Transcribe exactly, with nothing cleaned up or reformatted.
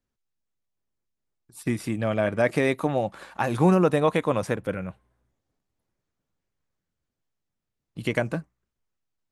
Sí, sí, no, la verdad quedé como, alguno lo tengo que conocer, pero no. ¿Y qué canta?